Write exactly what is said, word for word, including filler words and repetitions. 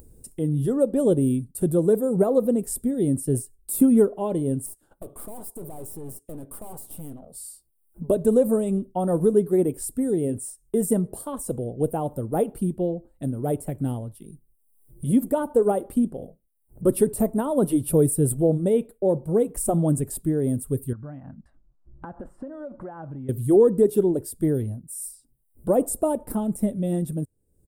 in your ability to deliver relevant experiences to your audience across devices and across channels. But delivering on a really great experience is impossible without the right people and the right technology. You've got the right people, but your technology choices will make or break someone's experience with your brand. At the center of gravity of your digital experience, Brightspot Content Management